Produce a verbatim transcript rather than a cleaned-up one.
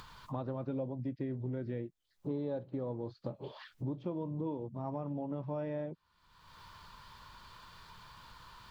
মাঝে মাঝে লবণ দিতে ভুলে যাই, এই আর কি অবস্থা। বুঝছো বন্ধু, আমার মনে হয়